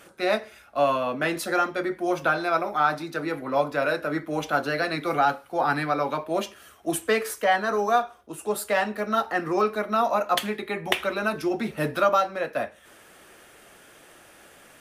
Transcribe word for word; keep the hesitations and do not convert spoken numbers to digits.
है। मैं इंस्टाग्राम पे भी पोस्ट डालने वाला हूँ आज ही, जब ये व्लॉग जा रहा है तभी पोस्ट आ जाएगा, नहीं तो रात को आने वाला होगा पोस्ट। उस पे एक स्कैनर होगा, उसको स्कैन करना, एनरोल करना और अपनी टिकट बुक कर लेना जो भी हैदराबाद में रहता है।